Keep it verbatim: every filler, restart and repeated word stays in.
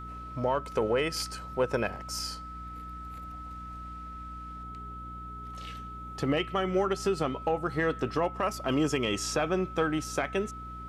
Mark the waste with an X. To make my mortises, I'm over here at the drill press. I'm using a seven thirty-seconds.